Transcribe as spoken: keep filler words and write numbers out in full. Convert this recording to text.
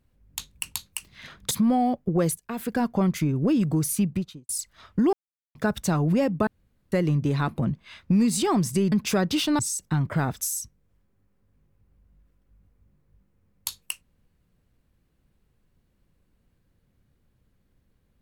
Small West Africa country where you go see beaches, low capital where buying and selling they happen, museums they traditional and crafts.